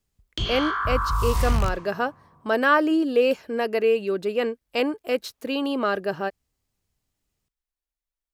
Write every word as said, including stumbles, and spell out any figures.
NH एकं मार्गः मनाली लेह् नगरे योजयन् एन्.एच् त्रीणि मार्गः